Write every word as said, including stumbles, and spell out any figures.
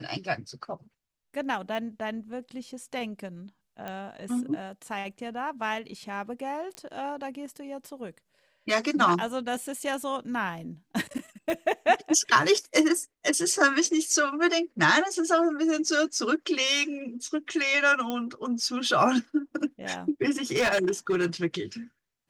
in Einklang zu kommen. Genau, dein, dein wirkliches Denken äh, es, mhm. äh, zeigt ja da, weil ich habe Geld, äh, da gehst du ja zurück. Ja, genau. Also das ist ja so, nein. Es ist gar nicht, es ist, es ist nämlich nicht so unbedingt, nein, es ist auch ein bisschen so zurücklegen, zurücklehnen und, und zuschauen, ja. Bis sich eher alles gut entwickelt.